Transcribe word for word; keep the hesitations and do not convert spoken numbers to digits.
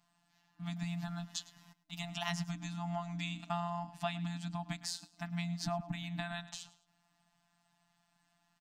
with the internet. You can classify this among the uh, five major topics. That means uh, pre-internet,